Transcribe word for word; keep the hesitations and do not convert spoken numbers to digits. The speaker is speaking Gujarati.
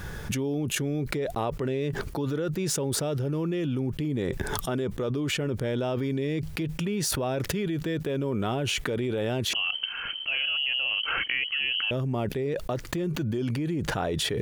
જોઉં છું કે આપણે કુદરતી સંસાધનોને લૂંટીને અને પ્રદૂષણ ફેલાવીને કેટલી સ્વાર્થી રીતે તેનો નાશ કરી રહ્યા છીએ. માટે અત્યંત દિલગીરી થાય છે.